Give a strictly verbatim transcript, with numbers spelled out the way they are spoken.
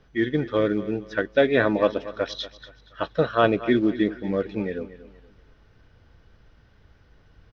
Эргэн тойронд нь цагдаагийн хамгаалалт гарч Хатан хааны гэр бүлийнхэн морлон ирэв.